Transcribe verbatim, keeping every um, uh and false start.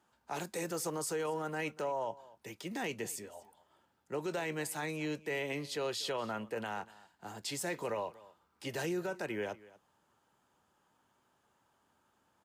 ある程度その素養がないとできないですよ。六代目三遊亭圓生師匠なんてな、小さい頃義太夫語りをやっ